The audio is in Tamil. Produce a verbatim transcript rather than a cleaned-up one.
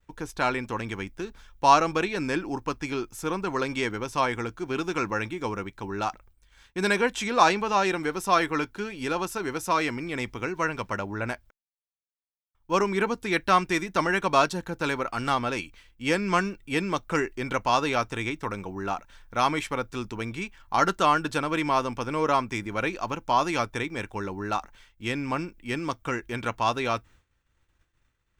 மு க ஸ்டாலின் தொடங்கி வைத்து பாரம்பரிய நெல் உற்பத்தியில் சிறந்து விளங்கிய விவசாயிகளுக்கு விருதுகள் வழங்கி கௌரவிக்க உள்ளார். இந்த நிகழ்ச்சியில் ஐம்பதாயிரம் விவசாயிகளுக்கு இலவச விவசாய மின் இணைப்புகள் வழங்கப்பட உள்ளன. வரும் இருபத்தி எட்டாம் தேதி தமிழக பாஜக தலைவர் அண்ணாமலை என் மண் என் மக்கள் என்ற பாத யாத்திரையை தொடங்க உள்ளார். ராமேஸ்வரத்தில் துவங்கி அடுத்த ஆண்டு ஜனவரி மாதம் பதினோராம் தேதி வரை அவர் பாத யாத்திரை மேற்கொள்ள உள்ளார். என் மண் என் மக்கள் என்ற பாத யாத்திரை